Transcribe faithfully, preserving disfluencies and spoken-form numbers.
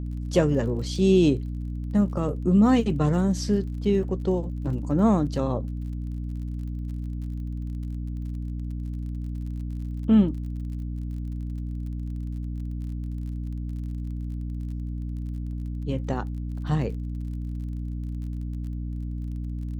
ちゃうだろうし、なんかうまいバランスっていうことなのかな、じゃあ。うん、言えた。はい。